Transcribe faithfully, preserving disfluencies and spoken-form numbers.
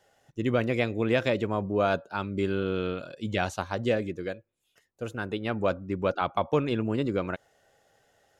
Jadi banyak yang kuliah kayak cuma buat ambil ijazah aja gitu kan. Terus nantinya buat dibuat apapun ilmunya juga mereka